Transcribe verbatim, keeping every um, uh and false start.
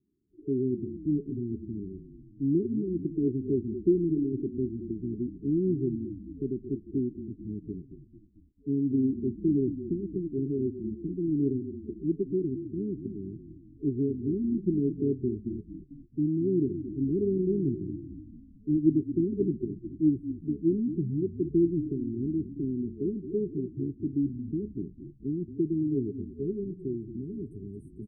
for the heart of our economy. Mid-market businesses and pre-middle market businesses are the engine for the pursuit of happiness. And the issue of self-regulation, something we need to educate our clients about, is that they need to make their business immutable. And what do I mean by that? And we describe it a bit, is that we need to help the business owner understand that their business has to be better after they live. If they want to monetize the